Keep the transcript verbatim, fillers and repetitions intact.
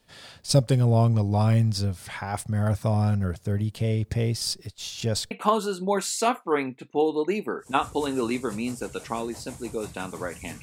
something along the lines of half marathon or thirty K pace. It's just... It causes more suffering to pull the lever. Not pulling the lever means that the trolley simply goes down the right-hand